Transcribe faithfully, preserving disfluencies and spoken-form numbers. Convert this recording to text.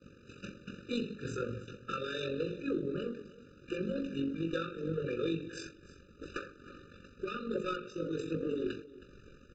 x alla n più uno che moltiplica uno meno x. Quando faccio questo prodotto